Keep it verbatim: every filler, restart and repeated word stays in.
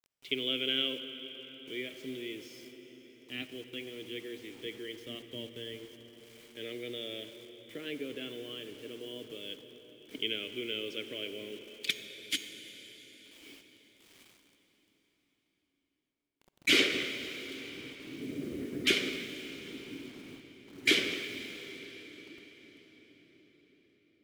eighteen eleven out. We got some of these Apple thingamajiggers, these big green softball things, and I'm gonna try and go down the line and hit them all, but, you know, who knows, I probably won't.